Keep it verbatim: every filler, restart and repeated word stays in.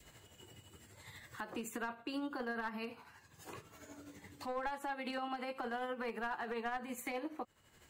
हा तिसरा pink colour आहे. थोडासा व्हिडिओमध्ये कलर वेगळा वेगळा दिसेल,